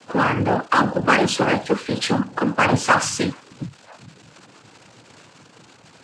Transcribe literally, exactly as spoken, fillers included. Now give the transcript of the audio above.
quando occupa il suo vecchio ufficio con Pari Sassi.